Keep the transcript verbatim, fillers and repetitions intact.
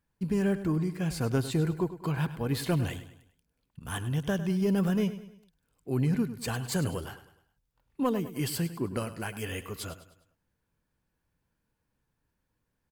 मेरा टोलीका सदस्यहरूको कडा परिश्रमलाई मान्यता दिइएन भने उनीहरू जान्छन् होला। मलाई यसैको डर लागिरहेको छ।